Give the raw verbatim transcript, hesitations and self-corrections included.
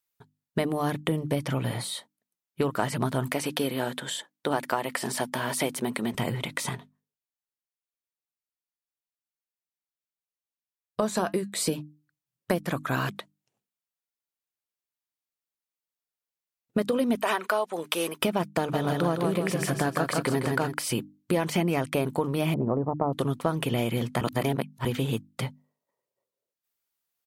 Memoire d'une pétroleuse. Julkaisematon käsikirjoitus tuhatkahdeksansataaseitsemänkymmentäyhdeksän. Osa yksi. Petrograd. Me tulimme tähän kaupunkiin kevättalvella tuhatyhdeksänsataakaksikymmentäkaksi, pian sen jälkeen kun mieheni oli vapautunut vankileiriltä, jota nimi oli vihitty.